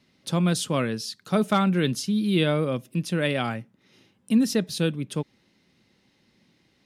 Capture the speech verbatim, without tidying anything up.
Thomas Suarez, co-founder and C E O of Inter A I. In this episode, we talk